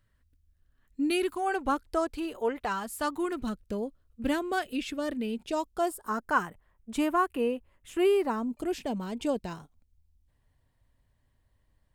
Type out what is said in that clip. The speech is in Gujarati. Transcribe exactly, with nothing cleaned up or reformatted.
નિર્ગુણ ભક્તોથી ઉલટા સગુણ ભક્તો બ્રહ્મ ઈશ્વરને ચોક્કસ આકાર જેવા કે શ્રીરામ કૃષ્ણમાં જોતા.